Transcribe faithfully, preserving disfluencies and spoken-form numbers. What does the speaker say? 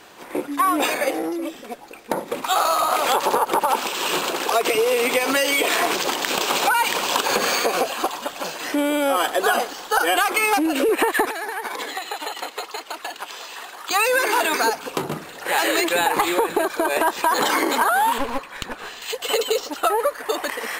Okay, you get me. Right. Alright, and that, stop, yeah. Now give me my pedal. Give me my pedal back. I'm glad you went this way. Can you stop recording?